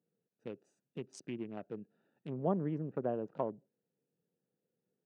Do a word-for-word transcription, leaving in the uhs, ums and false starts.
So it's, it's speeding up. And, and one reason for that is called